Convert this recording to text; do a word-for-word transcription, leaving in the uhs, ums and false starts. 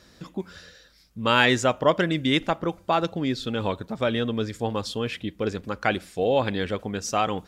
Mas a própria N B A está preocupada com isso, né, Rock? Eu estava lendo umas informações que, por exemplo, na Califórnia já começaram